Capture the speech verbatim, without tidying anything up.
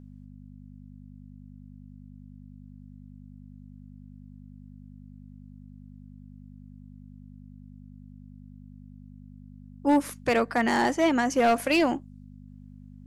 Uf, pero Canadá hace demasiado frío.